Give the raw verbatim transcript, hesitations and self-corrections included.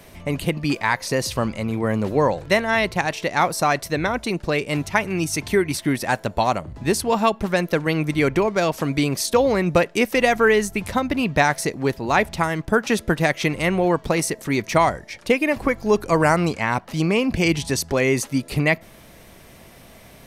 and can be accessed from anywhere in the world. Then I attached it outside to the mounting plate and tightened the security screws at the bottom. This will help prevent the Ring Video Doorbell from being stolen, but if it ever is, the company backs it with lifetime purchase protection and will replace it free of charge. Taking a quick look around the app, the main page displays the Connect